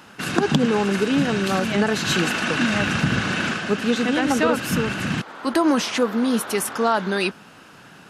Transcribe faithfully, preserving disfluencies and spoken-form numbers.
Стоит миллион гривен на, на расчистку? Нет. Вот ежедневно... Это все абсурд. У тому, що в місті складно і